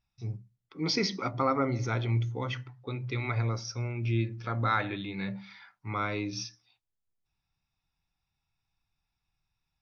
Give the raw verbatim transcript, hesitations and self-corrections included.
Sim. Não sei se a palavra amizade é muito forte quando tem uma relação de trabalho ali, né? Mas